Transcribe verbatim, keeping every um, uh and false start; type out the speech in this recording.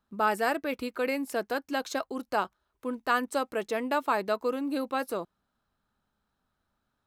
बाजारपेठीकडेन सतत लक्ष उरता पूण तांचो प्रचंड फायदो करून घेवपाचो.